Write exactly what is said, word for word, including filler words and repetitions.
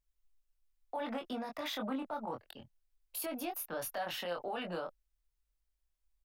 Ольга и Наташа были погодки. Все детство старшая Ольга